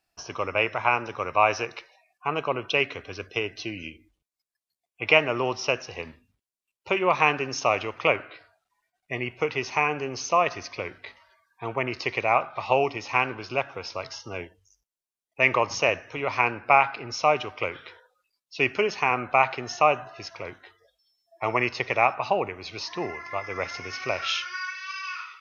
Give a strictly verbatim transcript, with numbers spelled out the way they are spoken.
The God of Abraham, the God of Isaac, and the God of Jacob has appeared to you." Again the Lord said to him, "Put your hand inside your cloak." And he put his hand inside his cloak, and when he took it out, behold, his hand was leprous like snow. Then God said, "Put your hand back inside your cloak." So he put his hand back inside his cloak, and when he took it out, behold, it was restored like the rest of his flesh.